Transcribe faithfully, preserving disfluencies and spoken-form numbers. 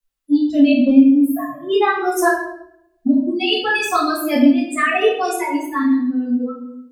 Internet banking साह्रै राम्रो छ। म कुनै पनि समस्या बिना चाँडै पैसा स्थानान्तरण गर्छु।